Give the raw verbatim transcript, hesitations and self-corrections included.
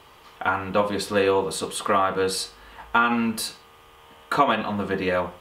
and obviously all the subscribers, and comment on the video.